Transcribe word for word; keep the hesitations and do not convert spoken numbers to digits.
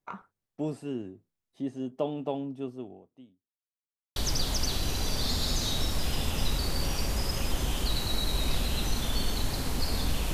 不是，其实东东就是我弟。